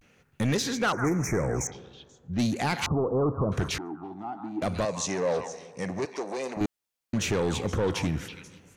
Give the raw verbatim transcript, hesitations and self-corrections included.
And this is not wind chills. The actual air temperature will not be above zero, and with the wind, we have wind chills approaching